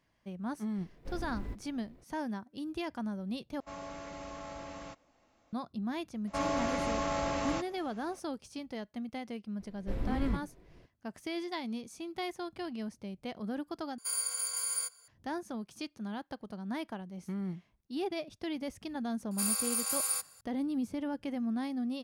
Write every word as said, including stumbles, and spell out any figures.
います、うん、登山、ジム、サウナ、インディアカなどに手をのいまいち夢中になれず、本音ではダンスをきちんとやってみたいという気持ちがずっとあります、うん、学生時代に新体操競技をしていて踊ることがダンスをきちっと習ったことがないからです、うん、家で一人で好きなダンスを真似ていると誰に見せるわけでもないのに